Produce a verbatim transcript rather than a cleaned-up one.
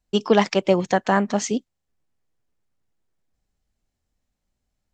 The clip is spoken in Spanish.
películas que te gusta tanto así?